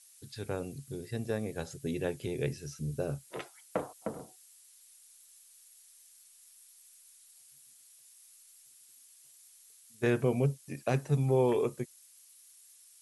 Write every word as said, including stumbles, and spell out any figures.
저랑 그 현장에 가서도 일할 기회가 있었습니다. 네, 뭐, 뭐, 하여튼 뭐 어떻게